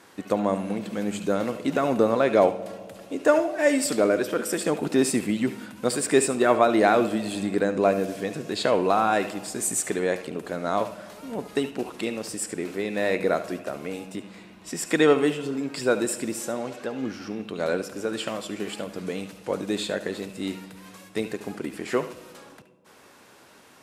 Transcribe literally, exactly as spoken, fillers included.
e toma muito menos dano e dá um dano legal. Então é isso, galera, espero que vocês tenham curtido esse vídeo. Não se esqueçam de avaliar os vídeos de Grand Line Adventure, deixar o like, você se inscrever aqui no canal. Não tem por que não se inscrever, né, gratuitamente. Se inscreva, veja os links na descrição e tamo junto, galera. Se quiser deixar uma sugestão também, pode deixar que a gente tenta cumprir, fechou?